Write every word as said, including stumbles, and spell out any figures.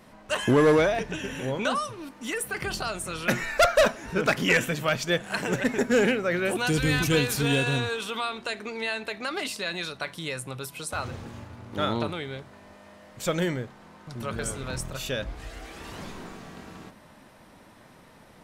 Łe, łe, łe? No, jest taka szansa, że... No taki jesteś właśnie. Także... Znaczy miałem, że, że mam tak, miałem tak na myśli, a nie, że taki jest, no bez przesady. A. Szanujmy. Szanujmy. Trochę Sylwestra. Sie.